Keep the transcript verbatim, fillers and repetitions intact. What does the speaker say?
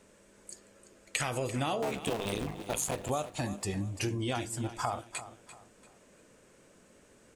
Cafodd naw oedolyn a phedwar plentyn driniaeth yn y parc.